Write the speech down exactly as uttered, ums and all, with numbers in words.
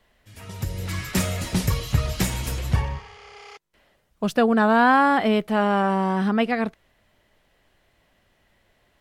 Osteguna da eta hamaikak